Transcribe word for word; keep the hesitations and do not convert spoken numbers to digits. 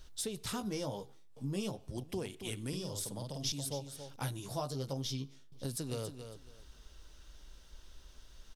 所以他没有没有不对，也没有什么东西说啊，你画这个东西，呃，这个